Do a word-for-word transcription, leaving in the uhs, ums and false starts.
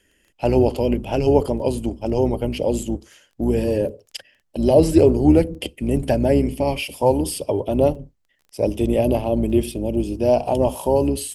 هل هو طالب، هل هو كان قصده، هل هو ما كانش قصده. واللي قصدي اقوله لك ان انت ما ينفعش خالص، او انا سألتني انا هعمل ايه في سيناريو زي ده، انا خالص